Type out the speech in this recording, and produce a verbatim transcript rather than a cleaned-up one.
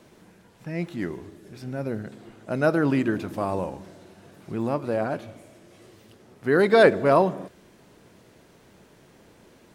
Thank you. There's another another leader to follow. We love that. Very good. Well,